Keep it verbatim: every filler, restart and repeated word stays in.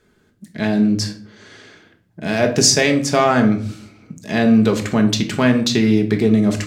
And at the same time, end of twenty twenty, beginning of